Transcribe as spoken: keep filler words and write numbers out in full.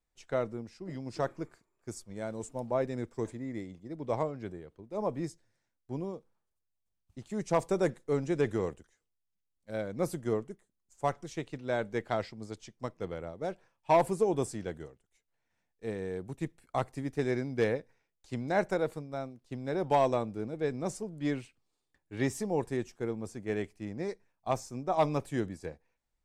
çıkardığım şu yumuşaklık kısmı, yani Osman Baydemir profiliyle ilgili bu daha önce de yapıldı ama biz bunu iki üç hafta da önce de gördük. Ee, nasıl gördük? Farklı şekillerde karşımıza çıkmakla beraber hafıza odasıyla gördük. Ee, bu tip aktivitelerin de kimler tarafından kimlere bağlandığını ve nasıl bir resim ortaya çıkarılması gerektiğini aslında anlatıyor bize.